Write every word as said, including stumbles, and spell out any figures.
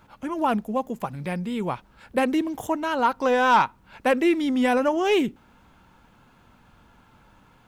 เฮ้ยเมื่อวานกูว่ากูฝันถึงแดนดี้ว่ะแดนดี้มันโคตรน่ารักเลยอะแดนดี้มีเมียแล้วนะเว้ย